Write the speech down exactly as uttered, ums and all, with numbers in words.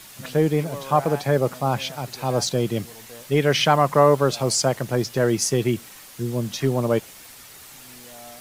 including a top-of-the-table clash at Tallaght Stadium. Leaders Shamrock Rovers host second-place Derry City, who won two one away